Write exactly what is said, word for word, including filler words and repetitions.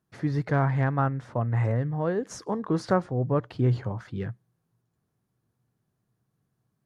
Physiker Hermann von Helmholtz und Gustav Robert Kirchhoff hier.